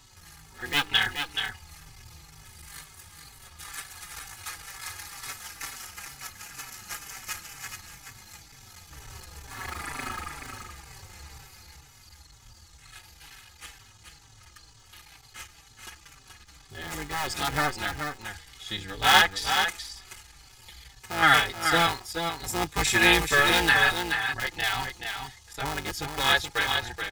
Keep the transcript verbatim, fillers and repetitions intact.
We're getting there, getting there. There we go, it's not hurting her, hurting her. She's relaxed, relaxed. Alright, so, so let's not push it any further than that, than that right now, right now. Because I want to get some fly spray on her.